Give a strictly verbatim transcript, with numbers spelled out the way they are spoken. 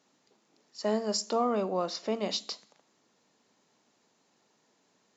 Then the story was finished.